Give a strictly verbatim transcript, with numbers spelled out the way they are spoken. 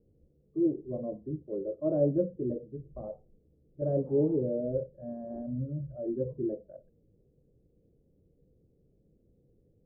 to one of the folder, or I'll just select this path. Then I'll go here and I'll just select that.